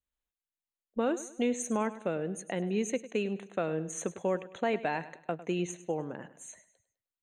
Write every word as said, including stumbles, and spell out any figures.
Most new smartphones and music-themed phones support playback of these formats.